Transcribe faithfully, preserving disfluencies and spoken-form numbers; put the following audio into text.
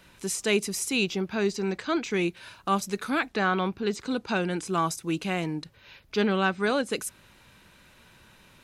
The state of siege imposed in the country after the crackdown on political opponents last weekend. General Avril is expected